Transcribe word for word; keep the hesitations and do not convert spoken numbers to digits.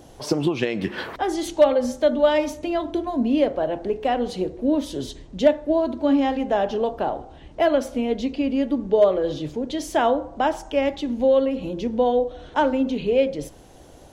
Nós temos o Geng. As escolas estaduais têm autonomia para aplicar os recursos de acordo com a realidade local. Elas têm adquirido bolas de futsal, basquete, vôlei, handebol, além de redes